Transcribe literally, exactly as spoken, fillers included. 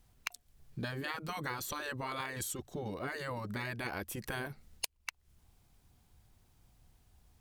Ɖevia do gasɔ yibɔ la yi suku eye wòda ɖe ati te.